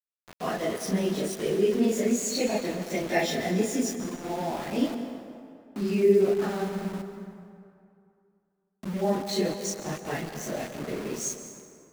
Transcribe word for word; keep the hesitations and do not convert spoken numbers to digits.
Right, that's me, just bear with me. So this is step up to concentration, and this is why you um, want to, I'll just back so I can do this.